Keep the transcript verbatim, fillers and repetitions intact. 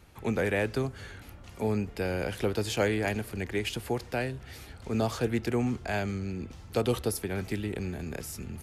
und Airedo. Und äh, ich glaube, das ist auch einer der größten Vorteile. Und nachher wiederum, ähm, dadurch, dass wir natürlich ein, ein, ein